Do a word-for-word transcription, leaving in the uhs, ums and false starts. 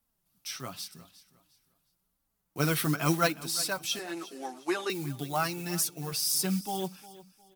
trusted. Whether from outright deception or willing blindness or simple